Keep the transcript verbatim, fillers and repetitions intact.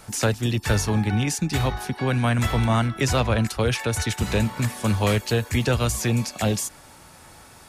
Zeit will die Person genießen, die Hauptfigur in meinem Roman, ist aber enttäuscht, dass die Studenten von heute biederer sind als